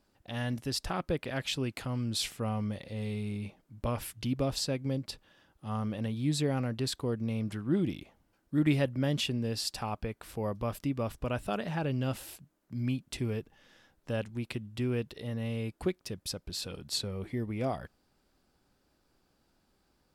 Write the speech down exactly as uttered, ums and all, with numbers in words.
And this topic actually comes from a buff debuff segment um, and a user on our Discord named Rudy. Rudy had mentioned this topic for a buff debuff, but I thought it had enough meat to it that we could do it in a quick tips episode. So here we are.